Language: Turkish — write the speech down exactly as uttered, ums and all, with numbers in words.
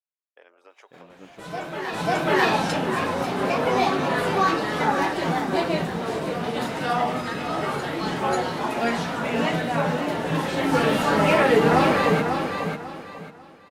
Elimizden çok para. Elimizden çok